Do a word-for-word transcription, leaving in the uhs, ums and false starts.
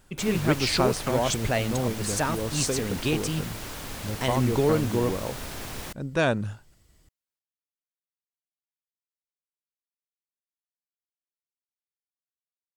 Two rich short grass plains of the southeast Serengeti and Ngorongoro. Well. And then